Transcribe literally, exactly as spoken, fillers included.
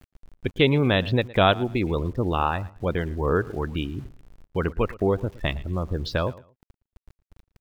But can you imagine that God will be willing to lie, whether in word or deed, or to put forth a phantom of himself?